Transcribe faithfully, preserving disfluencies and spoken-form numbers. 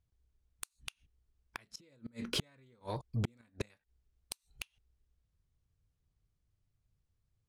Acel med ki aryo bino adek.